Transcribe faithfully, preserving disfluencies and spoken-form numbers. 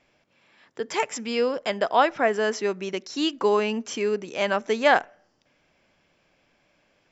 the tax bill and the oil prices will be the key going till the end of the year